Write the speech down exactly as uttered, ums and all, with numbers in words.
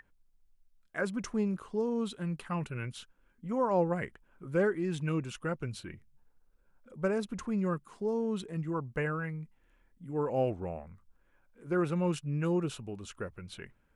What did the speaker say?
As between clothes and countenance, you're all right. There is no discrepancy. But as between your clothes and your bearing, you're all wrong. There is a most noticeable discrepancy.